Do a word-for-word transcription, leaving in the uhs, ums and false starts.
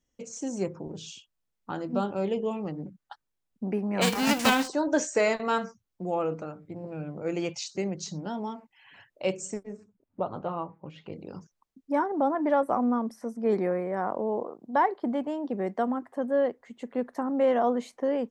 etsiz yapılır. Hani ben öyle görmedim. Bilmiyorum. Etli versiyon da sevmem bu arada. Bilmiyorum öyle yetiştiğim için mi ama etsiz bana daha hoş geliyor. Yani bana biraz anlamsız geliyor ya. O belki dediğin gibi damak tadı küçüklükten beri alıştığı